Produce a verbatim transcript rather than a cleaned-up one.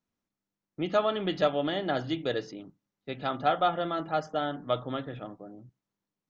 می‌توانیم به جوامع نزدیک برسیم که کمتر بهره‌مند هستند و کمکشان کنیم.